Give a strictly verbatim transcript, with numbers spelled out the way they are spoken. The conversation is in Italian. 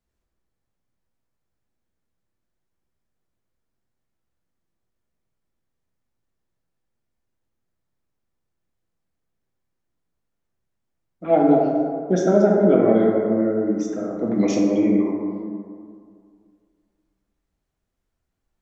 Ah, no, questa cosa qui non l'avevo non l'avevo vista, proprio ma sono marino.